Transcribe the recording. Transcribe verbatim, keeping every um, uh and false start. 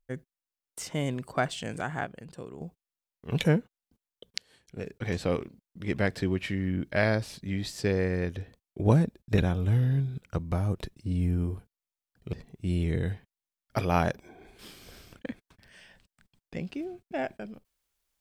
ten questions I have in total. Okay. Okay, so get back to what you asked. You said, what did I learn about you year? A lot. Thank you.